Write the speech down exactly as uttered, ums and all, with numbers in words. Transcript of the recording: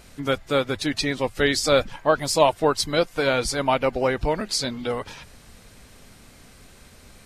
that uh, the two teams will face uh, Arkansas Fort Smith as M I A A opponents, and uh,